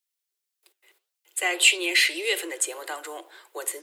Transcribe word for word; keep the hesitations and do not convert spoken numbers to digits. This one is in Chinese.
在去年十一月份的节目当中，我曾